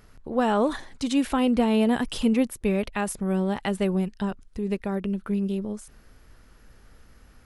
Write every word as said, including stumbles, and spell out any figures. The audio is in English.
"Well, did you find Diana a kindred spirit?" asked Marilla as they went up through the garden of Green Gables.